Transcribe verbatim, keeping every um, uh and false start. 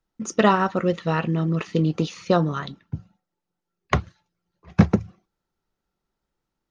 Maent braf o'r Wyddfa arnom wrth i ni deithio ymlaen.